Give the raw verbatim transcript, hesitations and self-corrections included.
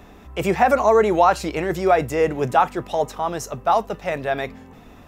If you haven't already watched the interview I did with Doctor Paul Thomas about the pandemic,